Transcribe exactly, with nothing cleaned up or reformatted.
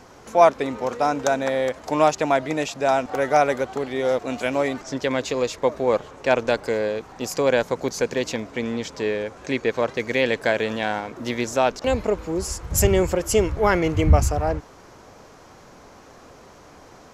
Foarte important de a ne cunoaște mai bine și de a crea legături între noi. Suntem același popor, chiar dacă istoria a făcut să trecem prin niște clipe foarte grele care ne-a divizat. Ne-am propus să ne înfrățim oameni din Basarab.